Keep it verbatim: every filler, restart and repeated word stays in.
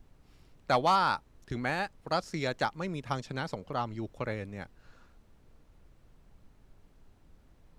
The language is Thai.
แต่ว่าถึงแม้รัสเซียจะไม่มีทางชนะสงครามยูเครนเนี่ย